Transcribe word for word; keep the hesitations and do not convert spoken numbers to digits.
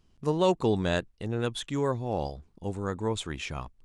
The local met in an obscure hall over a grocery shop.